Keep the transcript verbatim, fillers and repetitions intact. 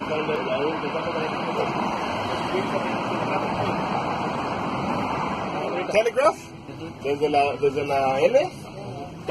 Lalu kita Telegraph? Desde la, desde la N